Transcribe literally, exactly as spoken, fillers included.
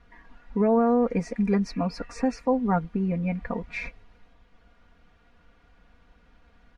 Rowell is England's most successful rugby union coach.